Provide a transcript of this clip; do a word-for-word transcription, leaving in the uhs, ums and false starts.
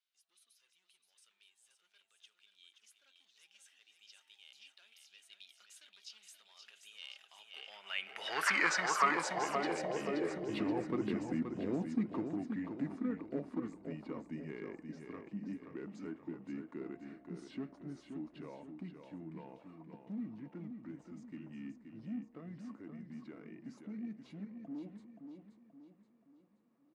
इस दोस्तों सर्दियों के मौसम में ज्यादातर बच्चों के लिए इस तरह की लेगिंग्स खरीदी जाती हैं। ये टाइट्स वैसे भी अक्सर बच्चियां इस्तेमाल करती हैं। आपको ऑनलाइन बहुत सी ऐसी साइट्स जहां पर ऐसे बहुत से कपड़ों की डिफरेंट ऑफर्स दी जाती है। इस तरह की एक वेबसाइट को देखकर इस शख्स ने सोचा कि क्यों ना अपनी लिटिल प्रिंसेस के लिए ये टाइट्स खरीदी जाए। इसमें ये चीप क्लोथ्स